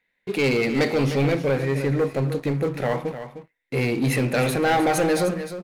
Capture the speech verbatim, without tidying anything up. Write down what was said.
que me consume, por así decirlo, tanto tiempo el trabajo eh, y centrarse nada más en eso,